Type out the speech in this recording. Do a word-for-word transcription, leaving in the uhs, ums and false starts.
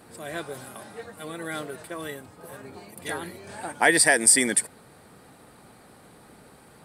So I have been out. I went around with Kelly and, and John. I just hadn't seen the